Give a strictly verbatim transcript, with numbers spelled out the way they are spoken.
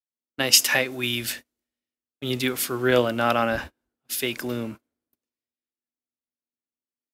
nice tight weave when you do it for real and not on a fake loom.